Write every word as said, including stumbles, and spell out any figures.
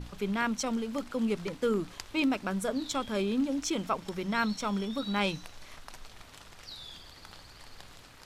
ở Việt Nam trong lĩnh vực công nghiệp điện tử, vi mạch bán dẫn cho thấy những triển vọng của Việt Nam trong lĩnh vực này.